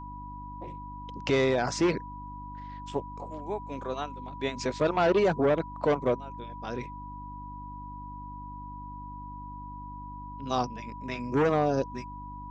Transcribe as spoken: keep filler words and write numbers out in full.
que así fu- jugó con Ronaldo más bien. Se fue al Madrid a jugar con Ronaldo en el Madrid. No, ni- ninguno de,